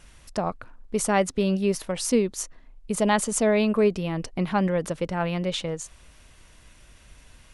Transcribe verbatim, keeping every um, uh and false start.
Stock, besides being used for soups, is a necessary ingredient in hundreds of Italian dishes.